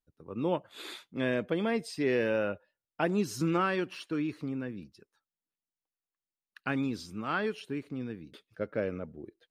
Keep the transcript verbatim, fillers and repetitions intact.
этого. Но, понимаете, они знают, что их ненавидят. Они знают, что их ненавидят. Какая она будет.